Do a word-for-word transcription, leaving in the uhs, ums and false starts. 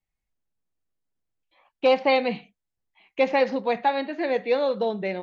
que se me, que se supuestamente se metió donde no